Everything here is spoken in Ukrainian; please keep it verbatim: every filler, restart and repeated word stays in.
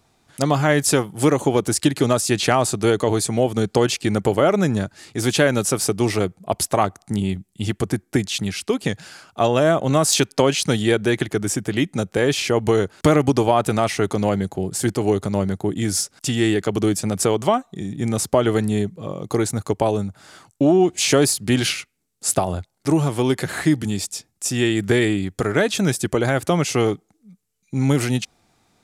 Намагаються вирахувати, скільки у нас є часу до якогось умовної точки неповернення. І, звичайно, це все дуже абстрактні, гіпотетичні штуки. Але у нас ще точно є декілька десятиліть на те, щоб перебудувати нашу економіку, світову економіку із тієї, яка будується на Це О два і на спалюванні корисних копалин, у щось більш стале. Друга велика хибність цієї ідеї приреченості полягає в тому, що ми вже нічого